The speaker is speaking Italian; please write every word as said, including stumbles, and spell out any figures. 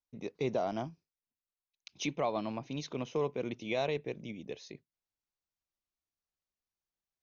ed ed Ana ci provano ma finiscono solo per litigare e per dividersi.